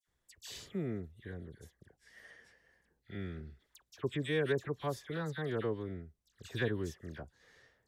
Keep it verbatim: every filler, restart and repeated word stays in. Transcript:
킹이라는 노래였습니다. 음, 도키즈의 레트로 파스는 항상 여러분 기다리고 있습니다.